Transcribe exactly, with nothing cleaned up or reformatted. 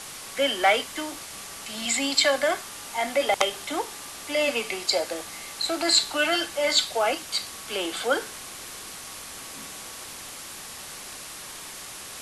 They like to tease each other and they like to play with each other. So the squirrel is quite playful.